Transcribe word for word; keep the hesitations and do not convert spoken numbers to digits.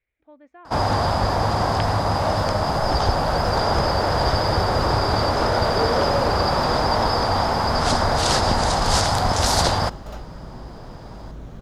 pull this off.